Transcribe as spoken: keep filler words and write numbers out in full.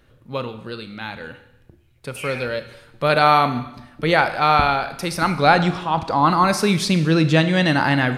what'll really matter to further it. But um, but yeah, uh, Tayson, I'm glad you hopped on. Honestly, you seem really genuine, and and I